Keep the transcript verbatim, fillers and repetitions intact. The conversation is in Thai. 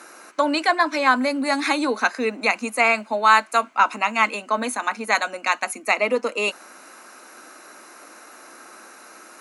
ตรงนี้กำลังพยายามเร่งเรื่องให้อยู่ค่ะคืออย่างที่แจ้งเพราะว่าเจ้าพนักงานเองก็ไม่สามารถที่จะดำเนินการตัดสินใจได้ด้วยตัวเอง